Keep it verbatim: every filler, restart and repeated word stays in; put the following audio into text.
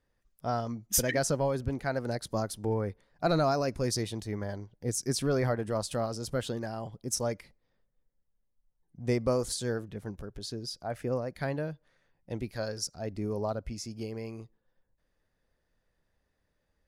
Um, but I guess I've always been kind of an Xbox boy. I don't know. I like PlayStation too, man. It's it's really hard to draw straws, especially now. It's like they both serve different purposes, I feel like, kind of. And because I do a lot of P C gaming,